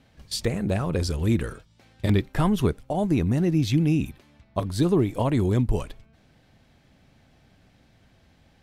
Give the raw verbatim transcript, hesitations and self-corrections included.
Stand out as a leader. And it comes with all the amenities you need. Auxiliary audio input,